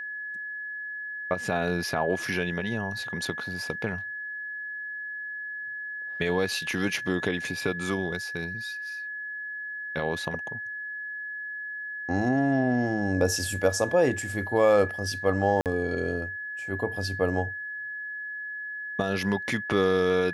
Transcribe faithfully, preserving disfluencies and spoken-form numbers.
Bah, c'est un, c'est un refuge animalier, hein, c'est comme ça que ça s'appelle. Mais ouais, si tu veux, tu peux qualifier ça de zoo, ouais, c'est, c'est- ça ressemble, quoi. Hmm, bah c'est super sympa. Et tu fais quoi euh, principalement euh, Tu fais quoi principalement? Ben, je m'occupe euh,